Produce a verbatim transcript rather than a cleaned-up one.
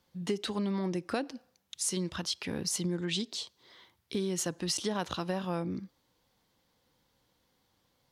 détournement des codes. C'est une pratique euh, sémiologique et ça peut se lire à travers euh,